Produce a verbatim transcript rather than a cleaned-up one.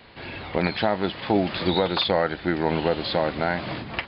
when the travellers pulled to the weather side, if we were on the weather side now.